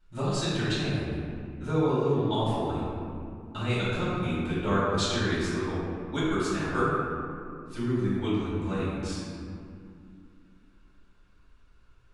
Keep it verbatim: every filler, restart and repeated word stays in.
Thus entertained, though a little awfully, I accompanied the dark, mysterious little whippersnapper through the woodland glades.